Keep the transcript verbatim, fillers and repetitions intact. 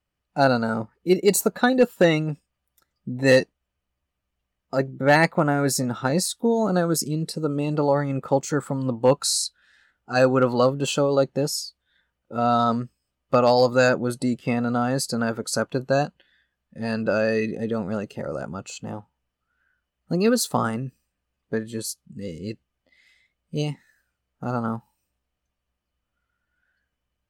I don't know. It, it's the kind of thing that, like, back when I was in high school and I was into the Mandalorian culture from the books, I would have loved a show like this. Um, but all of that was decanonized, and I've accepted that. And I, I don't really care that much now. Like, it was fine, but it just, it, yeah, I don't know.